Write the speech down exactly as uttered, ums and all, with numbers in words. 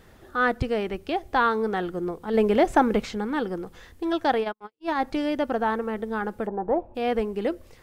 ആറ്റുകൈതയ്ക്ക് താങ്ങ് നൽകുന്നു അല്ലെങ്കിൽ സംരക്ഷണം നൽകുന്നു. നിങ്ങൾക്കറിയാമോ ഈ ആറ്റുകൈത പ്രധാനമായിട്ടും കാണപ്പെടുന്നത് ഏതെങ്കിലും